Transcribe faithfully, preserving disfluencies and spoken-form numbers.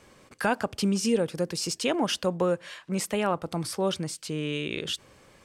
Как оптимизировать вот эту систему, чтобы не стояло потом сложностей?